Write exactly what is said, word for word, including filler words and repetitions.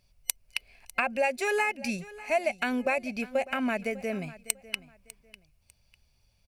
Abladzo la ɖi hele aŋgbaɖiɖi ƒe amadede me.